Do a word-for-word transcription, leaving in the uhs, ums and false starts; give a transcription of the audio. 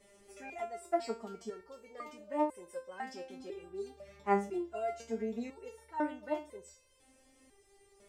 And the Special Committee on COVID nineteen Vaccine Supply, J K J M V, has been urged to review its current vaccines